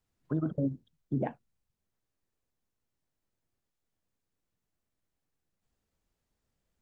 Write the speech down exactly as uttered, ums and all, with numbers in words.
不用太一点。